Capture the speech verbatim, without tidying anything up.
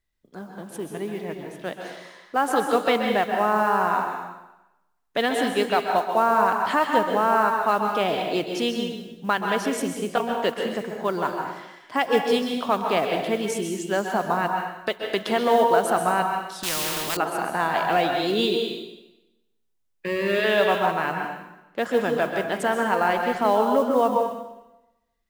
เออหนังสือไม่ได้อยู่แถวนี้ด้วยล่าสุดก็เป็นแบบว่าเป็นหนังสือเกี่ยวกับบอกว่าถ้าเกิดว่าความแก่เอจจิ้งมันไม่ใช่สิ่งที่ต้องเกิดขึ้นกับทุกคนล่ะถ้าเอจจิ้งความแก่เป็นแค่ disease แล้วสามารถเป็นเป็นแค่โรคแล้วสามารถเคี่ยวหรือว่ารักษาได้อะไรอย่างนี้เออประมาณนั้นก็คือเหมือนแบบเป็นอาจารย์มหาลัยที่เขารวบรวม